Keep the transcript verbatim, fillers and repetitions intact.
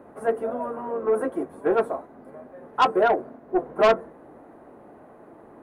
aqui no, no, nas equipes. Veja só. Abel, o próprio